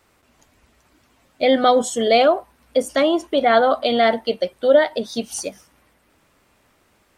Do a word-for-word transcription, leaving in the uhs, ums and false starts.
El mausoleo está inspirado en la arquitectura egipcia.